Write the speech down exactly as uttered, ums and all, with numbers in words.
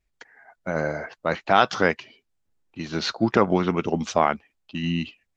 Äh, bei Star Trek, diese Scooter, wo sie mit rumfahren, die